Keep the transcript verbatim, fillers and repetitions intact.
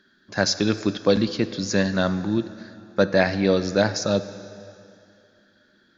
تصویر فوتبالی که تو ذهنم بود و ده یازده ساعت